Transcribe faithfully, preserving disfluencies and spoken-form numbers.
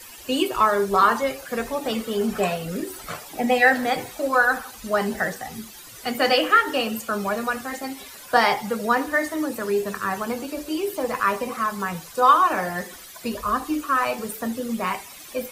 These are Logic Critical Thinking games, and they are meant for one person. And so they have games for more than one person, but the one person was the reason I wanted to get these, so that I could have my daughter be occupied with something that is